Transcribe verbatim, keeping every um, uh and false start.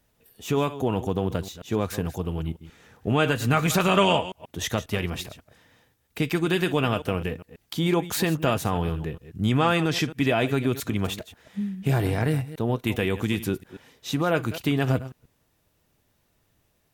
小学校の子供たち、小学生の子供に、お前たちなくしただろうと叱ってやりました。結局出てこなかったので、キーロックセンターさんを呼んでにまんえんの出費で合鍵を作りました。やれやれと思っていた翌日、しばらく来ていなかった